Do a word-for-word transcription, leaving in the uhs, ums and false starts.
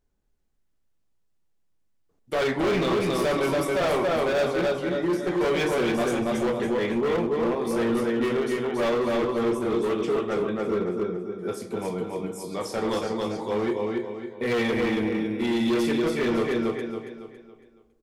Algunos, o sea, me gusta, este hobby es el más antiguo que tengo, o sea, yo he jugado desde los ocho, así como de hacerlo como un hobby, y yo siento que lo que